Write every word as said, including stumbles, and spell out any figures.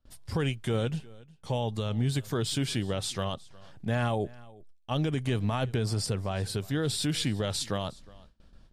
pretty good called uh, Music for a Sushi Restaurant. Now, I'm going to give my business advice. If you're a sushi restaurant,